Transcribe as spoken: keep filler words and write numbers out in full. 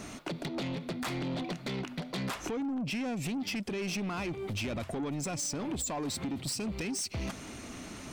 Foi no dia vinte e três de maio, dia da colonização do solo espírito-santense,